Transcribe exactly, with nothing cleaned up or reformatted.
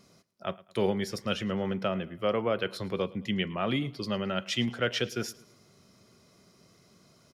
A toho my sa snažíme momentálne vyvarovať. Ako som povedal, ten tým je malý, to znamená, čím kratšia cesta